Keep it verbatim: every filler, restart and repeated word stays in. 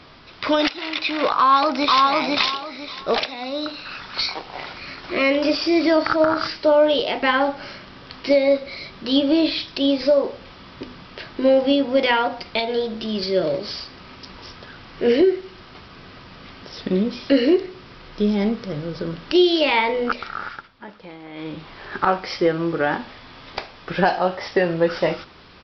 pointing to all the all the okay. And this is a whole story about the Devious Diesel movie without any diesels. Mhm. It's finished. Mhm. The end. The end. Okay. Alkışlayalım Burak. Burak alkışlayalım Başak.